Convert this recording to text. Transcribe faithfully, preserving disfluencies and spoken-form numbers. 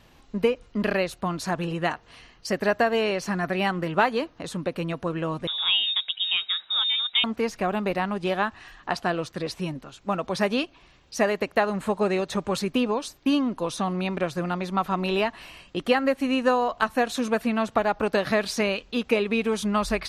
de responsabilidad. Se trata de San Adrián del Valle, es un pequeño pueblo de que ahora en verano llega hasta los trescientos. Bueno, pues allí se ha detectado un foco de ocho positivos, cinco son miembros de una misma familia y ¿qué han decidido hacer sus vecinos para protegerse y que el virus no se extienda?